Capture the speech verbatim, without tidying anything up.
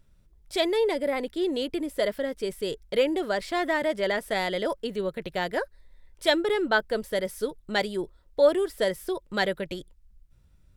చెన్నై నగరానికి నీటిని సరఫరా చేసే రెండు వర్షాధార జలాశయాలలో ఇది ఒకటి కాగా, చెంబరంబాక్కం సరస్సు మరియు పోరూర్ సరస్సు మరొకటి.